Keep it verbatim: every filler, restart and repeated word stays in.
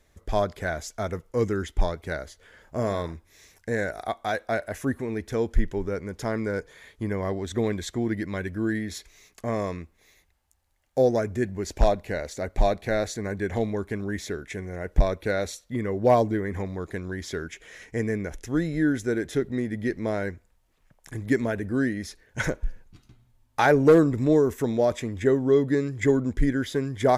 podcasts out of others' podcasts. Um, and I, I, I frequently tell people that in the time that, you know, I was going to school to get my degrees, um, all I did was podcast. I podcast and I did homework and research, and then I podcast, you know, while doing homework and research. And in the three years that it took me to get my, get my degrees, I learned more from watching Joe Rogan, Jordan Peterson, Jocko